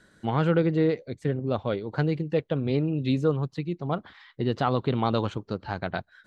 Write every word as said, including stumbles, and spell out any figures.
মহাসড়কে যে অ্যাক্সিডেন্ট গুলো হয় ওখানে কিন্তু একটা মেইন রিজন হচ্ছে কি তোমার এই যে চালকের মাদকাসক্ত থাকাটা।